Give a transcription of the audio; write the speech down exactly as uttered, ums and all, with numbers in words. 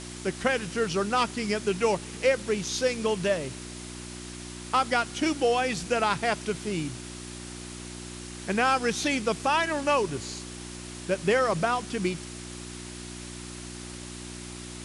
The creditors are knocking at the door every single day. I've got two boys that I have to feed. And now I received the final notice that they're about to be